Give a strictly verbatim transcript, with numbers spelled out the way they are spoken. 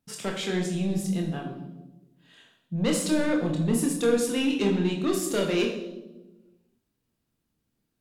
structures used in them. Mister und Misses Dursley im Ligusterweg